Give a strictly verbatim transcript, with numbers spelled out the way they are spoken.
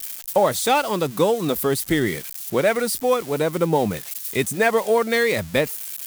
Or a shot on the goal in the first period. Whatever the sport, whatever the moment. It's never ordinary at Bet.